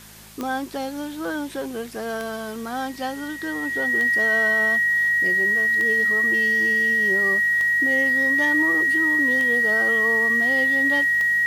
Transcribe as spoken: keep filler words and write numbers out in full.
Mancagus Gonzalesa, Mancagus Gonzalesa, Merenda hijo mío, merenda mucho mi regalo, merenda